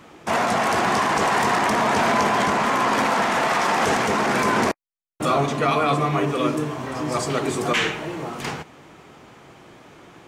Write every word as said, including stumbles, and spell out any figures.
Záložka, ale já znám majitele. Vlastně taky jsou tady.